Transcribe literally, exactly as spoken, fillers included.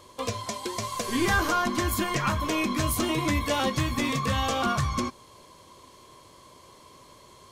يا هاجسي عطني قصيدة جديدة